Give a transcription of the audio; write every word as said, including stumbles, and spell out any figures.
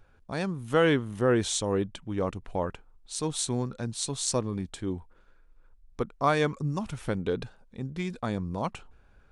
I am very, very sorry we are to part, so soon and so suddenly too. But I am not offended. Indeed I am not.